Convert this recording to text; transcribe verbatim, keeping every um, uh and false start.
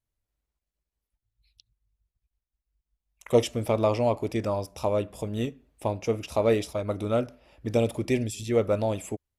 Je crois que je peux me faire de l'argent à côté d'un travail premier. Enfin, tu vois, vu que je travaille et je travaille à McDonald's. Mais d'un autre côté, je me suis dit, ouais, bah non, il faut.